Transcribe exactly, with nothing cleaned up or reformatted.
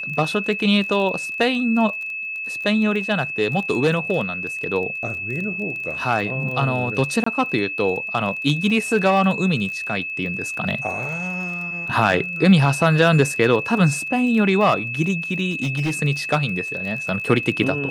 場所的に言うとスペインのスペイン寄りじゃなくてもっと上の方なんですけど、あ、上の方か。はい、ああのどちらかというとあのイギリス側の海に近いっていうんですかね。あ、はい、海挟んじゃうんですけど多分スペインよりはギリギリイギリスに近いんですよね、その距離的だと。